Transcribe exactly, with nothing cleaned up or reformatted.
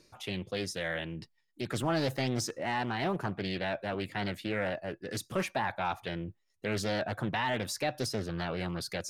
blockchain plays there. And because one of the things at my own company that, that we kind of hear uh, is pushback often. There's a, a combative skepticism that we almost get